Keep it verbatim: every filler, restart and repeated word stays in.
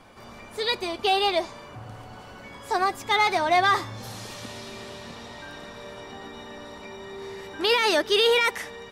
全て受け入れる。その力で俺は未来を切り開く。